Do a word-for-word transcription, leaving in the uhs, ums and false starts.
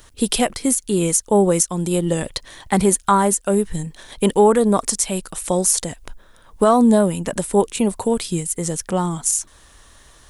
He kept his ears always on the alert and his eyes open in order not to take a false step, well knowing that the fortune of courtiers is as glass.